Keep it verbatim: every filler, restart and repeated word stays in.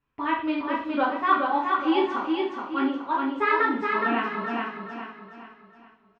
अपार्टमेन्टको सुरक्षा अस्थिर छ अनि अचानक झगडा हुन्छ।